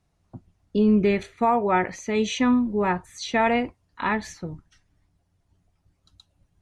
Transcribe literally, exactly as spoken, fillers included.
In the forward section was shot also.